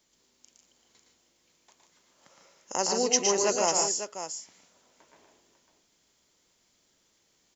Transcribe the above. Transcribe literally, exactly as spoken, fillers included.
озвучь мой заказ